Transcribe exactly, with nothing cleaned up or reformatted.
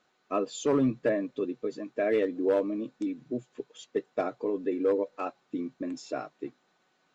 al solo intento di presentare agli uomini il buffo spettacolo dei loro atti impensati.